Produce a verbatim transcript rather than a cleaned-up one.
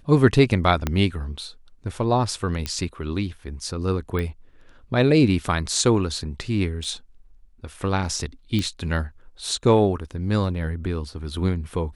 Overtaken by the megrims, the philosopher may seek relief in soliloquy. My lady finds solace in tears. The flaccid Easterner scold at the millinery bills of his womenfolk